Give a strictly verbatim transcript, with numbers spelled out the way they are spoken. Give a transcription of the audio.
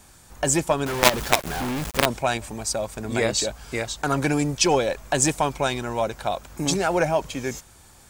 as if I'm in a Ryder Cup now, mm. but I'm playing for myself in a major. Yes, yes. And I'm going to enjoy it as if I'm playing in a Ryder Cup. Mm. Do you think that would have helped you to